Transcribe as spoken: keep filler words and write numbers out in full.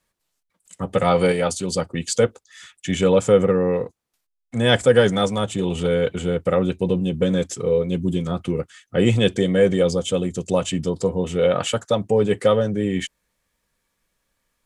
a práve jazdil za Quickstep, čiže Lefevre nejak tak aj naznačil, že, že pravdepodobne Bennett nebude na Tour. A i hneď tie médiá začali to tlačiť do toho, že a však tam pôjde Cavendish.